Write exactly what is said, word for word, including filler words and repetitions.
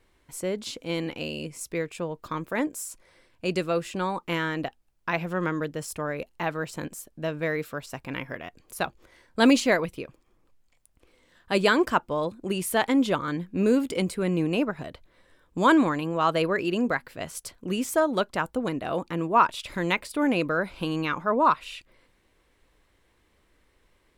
message in a spiritual conference, a devotional, and I have remembered this story ever since the very first second I heard it. So let me share it with you. A young couple, Lisa and John, moved into a new neighborhood. One morning while they were eating breakfast, Lisa looked out the window and watched her next-door neighbor hanging out her wash.